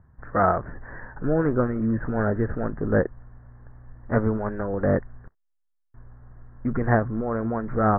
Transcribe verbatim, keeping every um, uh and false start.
drives. I'm only going to use one. I just want to let everyone know that you can have more than one drive